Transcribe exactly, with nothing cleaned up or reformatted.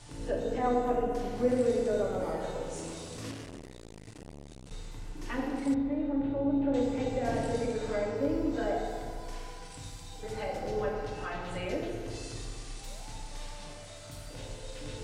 So L is really, really good on the marbles. As you can see, when Paul's going to take down a bit of grazing, but the tail always behind his ears.